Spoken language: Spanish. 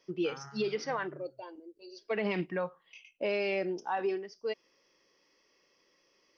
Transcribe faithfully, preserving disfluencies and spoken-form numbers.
diez y ellos se van Ah, rotando. Entonces, por ejemplo, eh, había un escudería